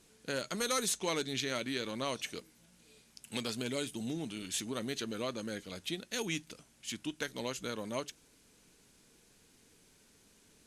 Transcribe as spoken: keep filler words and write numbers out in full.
É, a melhor escola de engenharia aeronáutica, uma das melhores do mundo, e seguramente a melhor da América Latina, é o I T A, Instituto Tecnológico da Aeronáutica.